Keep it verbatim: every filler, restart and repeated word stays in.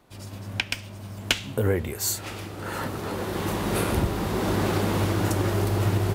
the radius.